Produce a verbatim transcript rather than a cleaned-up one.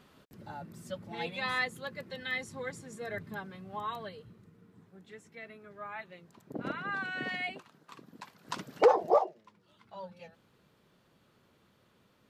um, silk linings. Hey guys, look at the nice horses that are coming. Wally, we're just getting arriving. Hi! Oh, yeah.